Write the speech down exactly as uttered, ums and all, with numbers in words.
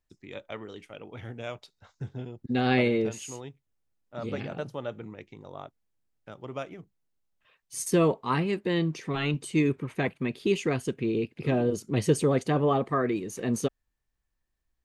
I, I really try to wear it out. Nice. Intentionally. Uh, yeah. But yeah, that's one I've been making a lot. Uh, what about you? So I have been trying to perfect my quiche recipe because my sister likes to have a lot of parties. And so